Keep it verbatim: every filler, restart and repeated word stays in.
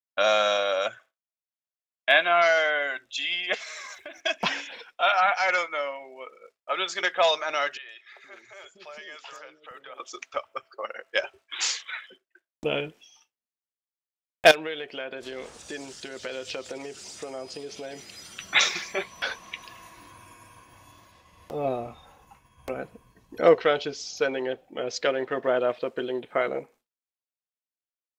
Uh, N R G. I, I I don't know. I'm just gonna call him N R G. Playing as the red Protoss at the top of the corner. Yeah. Nice. I'm really glad that you didn't do a better job than me pronouncing his name. Oh, right. Oh, Crunch is sending a, a scouting probe right after building the pylon.